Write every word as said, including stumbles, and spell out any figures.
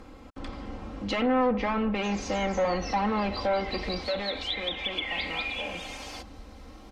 General John B. Sanborn finally caused the Confederates to retreat at nightfall.